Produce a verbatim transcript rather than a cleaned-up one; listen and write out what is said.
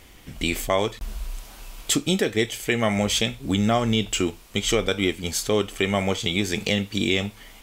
default. To integrate Framer Motion, we now need to make sure that we have installed Framer Motion using npm